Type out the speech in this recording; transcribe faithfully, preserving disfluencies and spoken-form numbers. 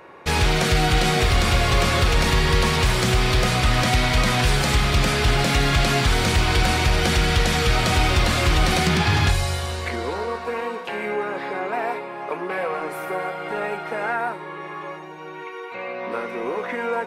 窓を開